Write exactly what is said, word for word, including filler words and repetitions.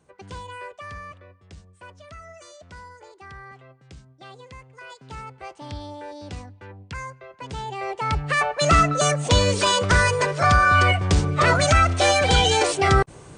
Potato dog, such a roly-poly dog. Yeah, you look like a potato. Oh, potato dog, how we love you. Snoozing on the floor. How we love to hear you snore.